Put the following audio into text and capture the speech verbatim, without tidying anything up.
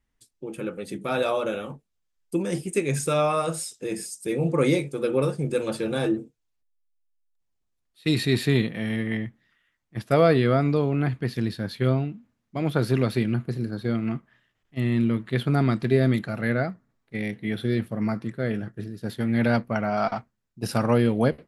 Pucha, lo principal ahora, ¿no? Tú me dijiste que estabas este, en un proyecto, ¿te acuerdas? Internacional. Sí, sí, sí. eh, estaba llevando una especialización, vamos a decirlo así, una especialización, ¿no? En lo que es una materia de mi carrera, que, que yo soy de informática y la especialización era para desarrollo web.